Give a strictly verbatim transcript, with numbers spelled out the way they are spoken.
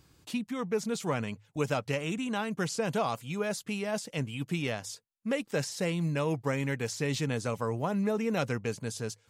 Keep your business running with up to eighty-nine percent off U S P S and U P S. Make the same no-brainer decision as over one million other businesses